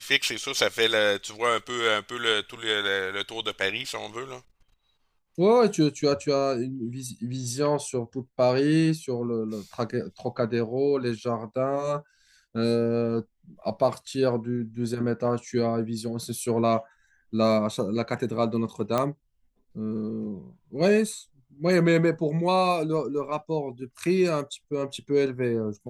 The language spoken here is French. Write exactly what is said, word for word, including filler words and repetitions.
Fixe, c'est ça, ça fait le, tu vois un peu, un peu le, tout le, le- le tour de Paris, si on veut, là. Ouais, ouais, tu, tu as, tu as une vis- vision sur tout Paris, sur le, le Traca- Trocadéro, les jardins. Euh, à partir du deuxième étage, tu as une vision aussi sur la, la, la cathédrale de Notre-Dame. Euh, ouais, c- ouais, mais, mais pour moi, le, le rapport de prix est un petit peu, un petit peu élevé.